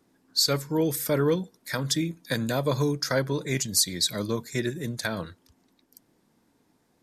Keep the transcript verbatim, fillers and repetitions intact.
Several federal, county, and Navajo tribal agencies are located in town.